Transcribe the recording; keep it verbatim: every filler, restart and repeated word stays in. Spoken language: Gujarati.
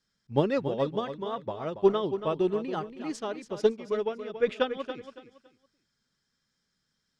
મને વોલમાર્ટમાં બાળકોના ઉત્પાદનોની આટલી સારી પસંદગી મળવાની અપેક્ષા નહોતી.